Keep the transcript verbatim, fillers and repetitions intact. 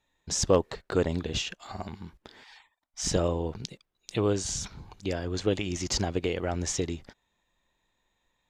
spoke good English. Um, so it was, yeah, it was really easy to navigate around the city.